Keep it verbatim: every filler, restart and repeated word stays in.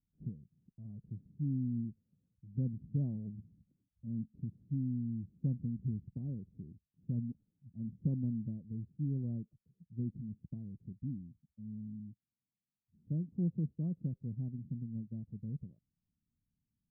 kids, uh, to see themselves and to see something to aspire to, some and someone that they feel like they can aspire to be. And thankful for Star Trek for having something like that for both of us.